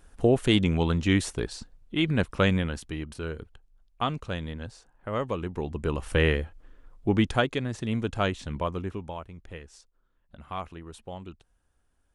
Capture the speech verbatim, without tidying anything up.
Poor feeding will induce this, even if cleanliness be observed. Uncleanliness, however liberal the bill of fare, will be taken as an invitation by the little biting pests and heartily responded to.